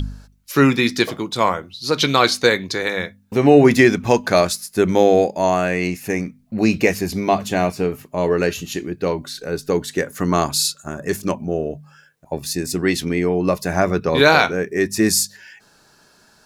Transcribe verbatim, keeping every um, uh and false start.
through these difficult times. It's such a nice thing to hear. The more we do the podcast, the more I think we get as much out of our relationship with dogs as dogs get from us, uh, if not more. Obviously, there's a reason we all love to have a dog. Yeah. But it is...